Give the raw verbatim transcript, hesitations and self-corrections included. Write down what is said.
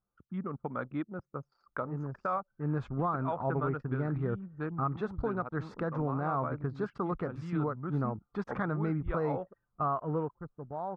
Spiel und vom Ergebnis, das ganz in this, klar. In this run, all the way to the end here, I'm just pulling up their schedule now because just to look at to see what you know, just to kind of maybe play uh, a little crystal ball